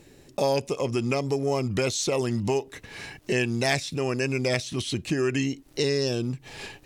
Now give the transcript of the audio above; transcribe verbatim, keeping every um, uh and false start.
author of the number one best-selling book in national and international security, and